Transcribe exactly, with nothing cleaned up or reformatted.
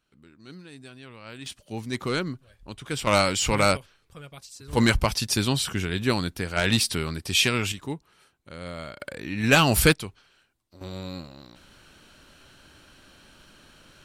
Même l'année dernière, le réalisme revenait quand même. Ouais. En tout cas, sur la, sur la première partie de saison. Première partie de saison, c'est ce que j'allais dire. On était réalistes, on était chirurgicaux. Euh, là, en fait, on...